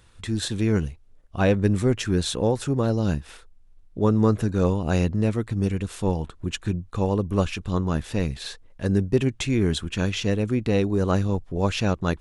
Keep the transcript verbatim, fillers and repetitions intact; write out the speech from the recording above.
too severely. I have been virtuous all through my life. One month ago I had never committed a fault which could call a blush upon my face, and the bitter tears which I shed every day will, I hope, wash out my